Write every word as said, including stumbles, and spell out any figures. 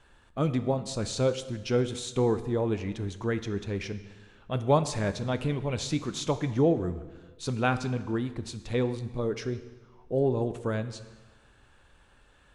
Only once I searched through Joseph's store of theology to his great irritation, and once, Hareton, I came upon a secret stock in your room, some Latin and Greek and some tales and poetry, all old friends.